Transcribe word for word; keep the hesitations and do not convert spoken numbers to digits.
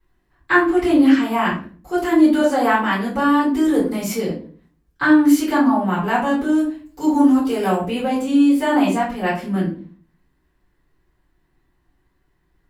आं फोथायनो हाया खथानि दरजाया मानोबा दोरोदनायसो! आं सिगाङाव माब्लाबाबो गुबुन हटेलाव बेबायदि जानाय जाफेराखैमोन।